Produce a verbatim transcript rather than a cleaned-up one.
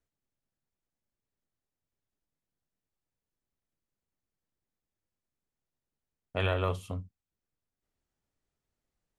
Helal olsun.